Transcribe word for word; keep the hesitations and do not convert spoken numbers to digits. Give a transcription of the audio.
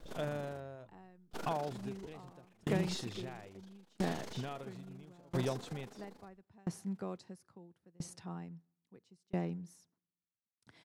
Uh, als de presentatrice zei, nou, er is iets nieuws over Jan Smit. Led by the person God has called for this time, which is James.